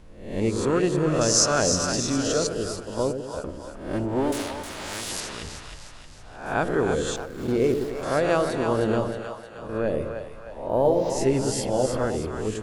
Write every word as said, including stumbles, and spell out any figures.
and exhorted him by signs to do justice among them, and rule. After which the apes cried out to one another away, all save the small party which